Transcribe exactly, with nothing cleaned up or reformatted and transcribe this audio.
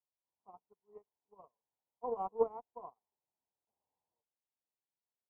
possibly explode. Allahu Akbar.